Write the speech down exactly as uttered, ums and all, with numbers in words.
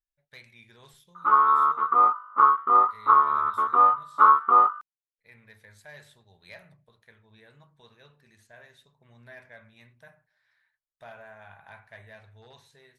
peligroso incluso eh, para los ciudadanos en defensa de su gobierno, porque el gobierno podría utilizar eso como una herramienta para acallar voces,